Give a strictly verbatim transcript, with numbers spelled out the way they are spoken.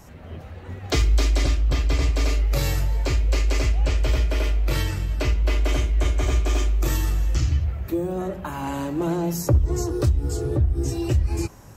Girl, I must